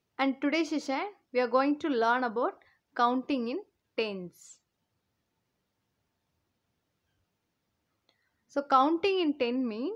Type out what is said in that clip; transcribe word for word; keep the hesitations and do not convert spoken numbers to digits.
And today's session we are going to learn about counting in tens. So counting in ten means